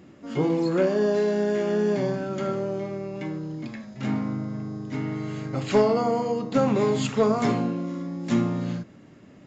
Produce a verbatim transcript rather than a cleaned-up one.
forever. I followed the Moskva